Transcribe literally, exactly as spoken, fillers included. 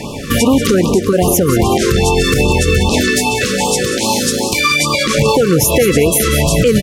Fruto en tu corazón. Con ustedes, el